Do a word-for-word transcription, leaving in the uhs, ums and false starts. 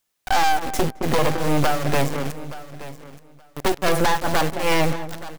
uh, to, to build a billion dollar business. Because last time I'm saying,